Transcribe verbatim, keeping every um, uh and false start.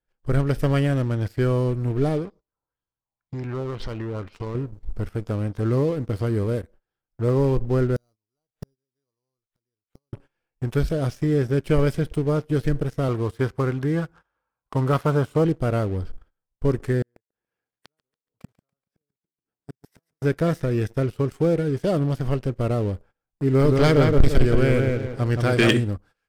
Por ejemplo, esta mañana amaneció nublado y luego salió al sol perfectamente. Luego empezó a llover. Luego vuelve. Entonces así es. De hecho, a veces tú vas, yo siempre salgo, si es por el día, con gafas de sol y paraguas. Porque de casa y está el sol fuera y dice, ah, no me hace falta el paraguas. Y luego, luego claro, claro, empieza a llover a mitad de camino.